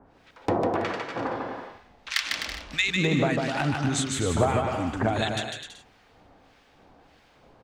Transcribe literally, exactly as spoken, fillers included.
Nebenbei Anschluss für Warm und Kalt.